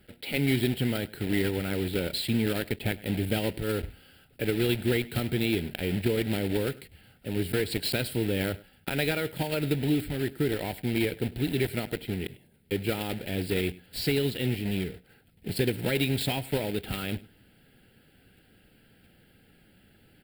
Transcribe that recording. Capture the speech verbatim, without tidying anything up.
ten years into my career when I was a senior architect and developer at a really great company, and I enjoyed my work and was very successful there. And I got a call out of the blue from a recruiter offering me a completely different opportunity, a job as a sales engineer. Instead of writing software all the time,